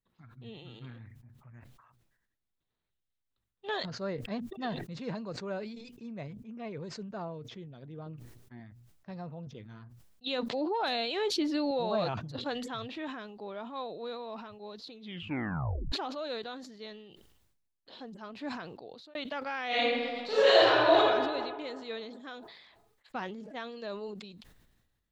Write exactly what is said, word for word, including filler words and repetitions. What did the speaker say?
嗯嗯嗯 ，OK， 好。那、啊、所以，哎，那你去韩国除了医医美，应该也会顺道去哪个地方，哎，看看风景啊？也不会，因为其实我很常去韩国，然后我有韩国兴趣是，我小时候有一段时间很常去韩国，所以大概就是韩国对我来说已经变成是有点像返乡的目的地。